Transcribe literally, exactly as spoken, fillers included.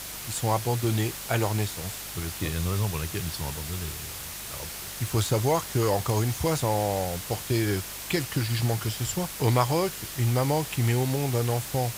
Ils sont abandonnés à leur naissance. Parce qu'il y a une raison pour laquelle ils sont abandonnés. Alors, il faut savoir que, encore une fois, sans porter quelque jugement que ce soit, au Maroc, une maman qui met au monde un enfant